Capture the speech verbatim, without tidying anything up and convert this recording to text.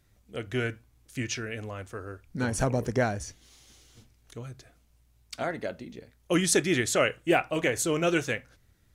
a good future in line for her. Nice. How about the guys? Go ahead, Dan. I already got D J. Oh, you said D J. Sorry. Yeah. Okay. So another thing.